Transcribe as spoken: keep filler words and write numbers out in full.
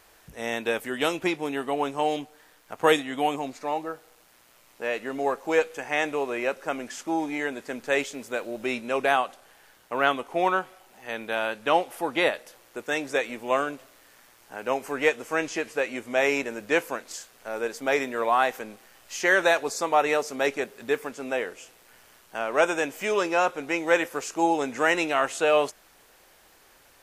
And uh, if you're young people and you're going home, I pray that you're going home stronger, that you're more equipped to handle the upcoming school year and the temptations that will be, no doubt, around the corner. And uh, don't forget the things that you've learned. Uh, don't forget the friendships that you've made and the difference uh, that it's made in your life, and share that with somebody else and make it a difference in theirs. Uh, rather than fueling up and being ready for school and draining ourselves,